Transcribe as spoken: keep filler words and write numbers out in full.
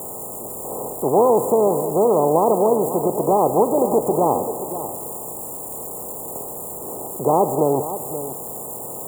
The world says there are a lot of ways to get to God. We're going to get to God. God's name